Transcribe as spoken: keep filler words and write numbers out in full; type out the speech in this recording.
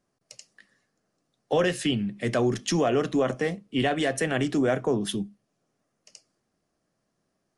Ore fin eta urtsua lortu arte irabiatzen aritu beharko duzu.